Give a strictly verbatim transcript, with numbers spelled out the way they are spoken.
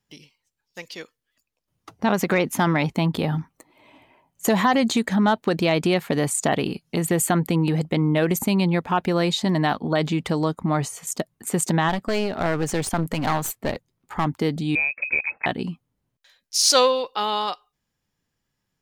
Thank you. That was a great summary. Thank you. So how did you come up with the idea for this study? Is this something you had been noticing in your population and that led you to look more syst- systematically, or was there something else that prompted you to study? So uh,